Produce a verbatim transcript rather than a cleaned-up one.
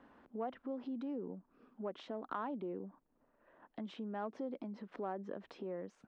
What will he do? What shall I do?" And she melted into floods of tears.